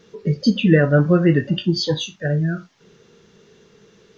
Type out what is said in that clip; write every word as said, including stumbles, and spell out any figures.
est titulaire d'un brevet de technicien supérieur.